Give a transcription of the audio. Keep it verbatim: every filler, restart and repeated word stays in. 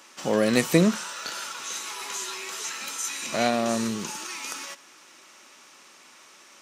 or anything. Um,